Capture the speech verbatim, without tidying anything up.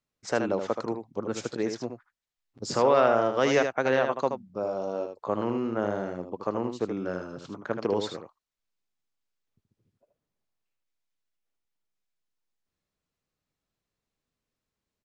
مثلا لو فاكره برضه مش فاكر اسمه، بس هو غير حاجة ليها علاقة بقانون بقانون في ال- في محكمة الأسرة.